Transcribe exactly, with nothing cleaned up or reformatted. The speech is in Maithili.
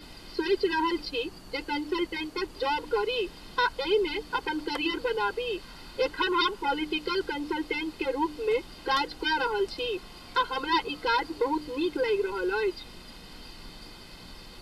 सोच रहल छी जे कंसल्टेंटक जॉब करी आ एहि में अपन करियर बनाबी। एखन हम पॉलिटिकल कंसल्टेंट के रूप में काज कर रहल छी आ हमरा ई काज बहुत नीक लागि रहल अछि।